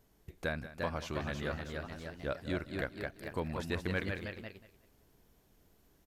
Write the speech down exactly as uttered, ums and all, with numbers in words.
erittäin pahasuinen ja, ja, ja jyrkkä kommunisti. Ehkä merkit